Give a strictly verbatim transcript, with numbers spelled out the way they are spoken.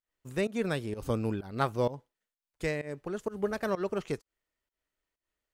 δεν γύρναγε η οθονούλα να δω και πολλές φορές μπορεί να κάνω ολόκληρο σκέτς.